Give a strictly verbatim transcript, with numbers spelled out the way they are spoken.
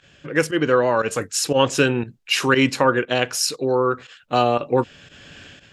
I guess maybe there are. It's like Swanson, Trade Target X, or uh, or